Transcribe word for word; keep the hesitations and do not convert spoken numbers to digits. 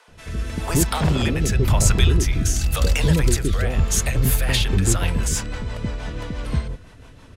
With unlimited possibilities for innovative brands and fashion designers.